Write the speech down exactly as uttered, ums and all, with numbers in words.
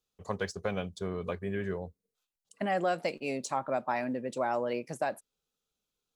context dependent to like the individual. And I love that you talk about bio-individuality, because that's